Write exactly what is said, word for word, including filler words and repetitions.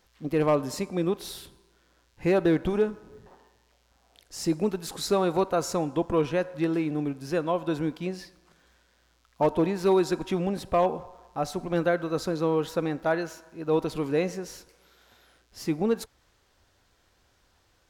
Intervalo de cinco minutos. Reabertura. Segunda discussão e votação do projeto de lei número dezenove de dois mil e quinze. Autoriza o Executivo Municipal a suplementar dotações orçamentárias e da outras providências. Segunda discussão.